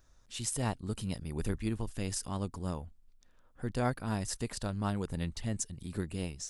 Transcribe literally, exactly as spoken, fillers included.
She sat looking at me with her beautiful face all aglow, her dark eyes fixed on mine with an intense and eager gaze.